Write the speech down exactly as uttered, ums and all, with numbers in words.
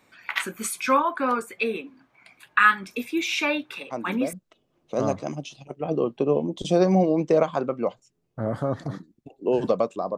So the straw goes in, and if you shake it عند when you الباب فقال لك اه لا ما حدش يتحرك لوحده. قلت له قمت شاتمهم وقمت رايح على الباب لوحدي اه الأوضة بطلع بره